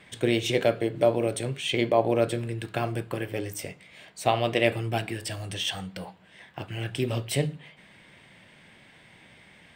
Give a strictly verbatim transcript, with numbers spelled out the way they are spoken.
করে এশিয়া কাপে বাবর আজম, সেই বাবর আজম কিন্তু কামব্যাক করে ফেলেছে। সো আমাদের এখন বাকি হচ্ছে আমাদের শান্ত। আপনারা কি ভাবছেন?